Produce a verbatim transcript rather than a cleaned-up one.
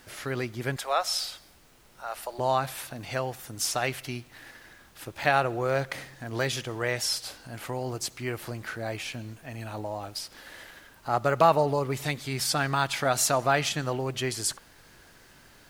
freely given to us uh, for life and health and safety, for power to work and leisure to rest, and for all that's beautiful in creation and in our lives. Uh, but above all, Lord, we thank you so much for our salvation in the Lord Jesus.